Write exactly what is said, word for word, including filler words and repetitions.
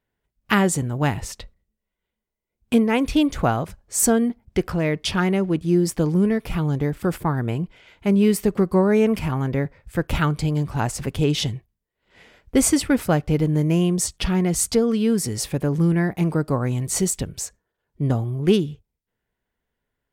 as in the West. In nineteen twelve, Sun declared China would use the lunar calendar for farming and use the Gregorian calendar for counting and classification. This is reflected in the names China still uses for the lunar and Gregorian systems: Nong Li.